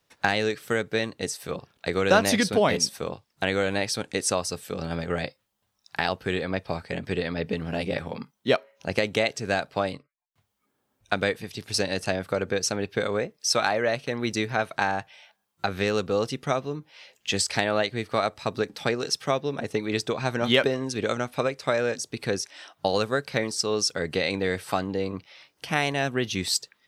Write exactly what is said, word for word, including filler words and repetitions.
I look for a bin, it's full. I go to That's the next a good one, point. It's full. And I go to the next one, it's also full. And I'm like, right, I'll put it in my pocket and put it in my bin when I get home. Yep. Like I get to that point. About fifty percent of the time I've got a bit somebody put away. So I reckon we do have a availability problem, just kind of like we've got a public toilets problem. I think we just don't have enough yep. bins. We don't have enough public toilets because all of our councils are getting their funding kind of reduced.